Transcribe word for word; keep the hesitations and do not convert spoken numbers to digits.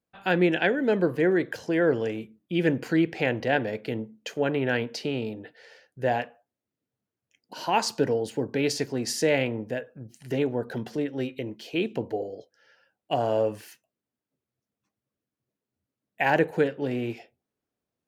I mean, I remember very clearly, even pre-pandemic in twenty nineteen, that hospitals were basically saying that they were completely incapable of adequately